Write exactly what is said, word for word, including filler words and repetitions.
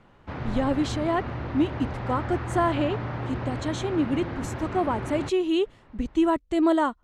या विषयात मी इतका कच्चा आहे की त्याच्याशी निगडीत पुस्तकं वाचायचीही भीती वाटते मला.